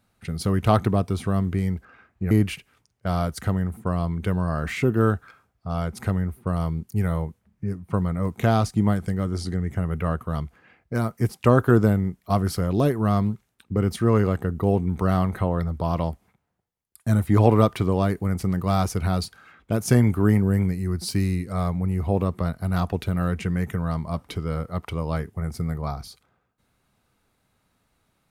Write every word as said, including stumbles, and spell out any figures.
So we talked about this rum being, you know, aged. Uh, it's coming from Demerara sugar. Uh, it's coming from, you know, from an oak cask. You might think, oh, this is going to be kind of a dark rum. Yeah, it's darker than obviously a light rum, but it's really like a golden brown color in the bottle. And if you hold it up to the light when it's in the glass, it has that same green ring that you would see um, when you hold up a, an Appleton or a Jamaican rum up to the up to the light when it's in the glass.